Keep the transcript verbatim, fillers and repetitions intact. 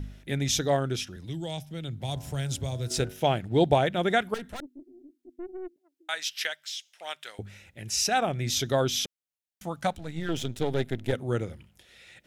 in the cigar industry. Lou Rothman and Bob Franzbaugh that said, fine, we'll buy it. Now, they got great prices. Checks pronto and sat on these cigars for a couple of years until they could get rid of them.